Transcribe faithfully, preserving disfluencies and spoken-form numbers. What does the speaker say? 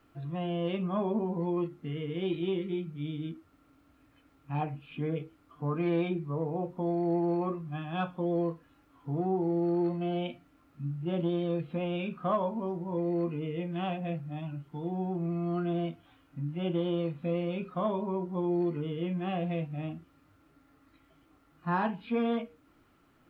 زمودی هرچه خوری بخور مخور خون دل فکار من خون دل فکار من هرچه